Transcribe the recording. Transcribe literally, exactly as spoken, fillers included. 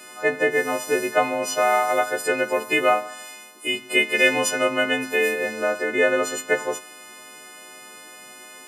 gente que nos dedicamos a, a la gestión deportiva y que creemos enormemente en la teoría de los espejos,